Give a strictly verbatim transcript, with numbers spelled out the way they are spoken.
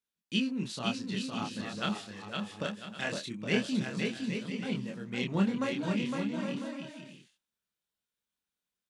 Eating sausages often enough, enough, but as to making them, making them, I never made one in my life.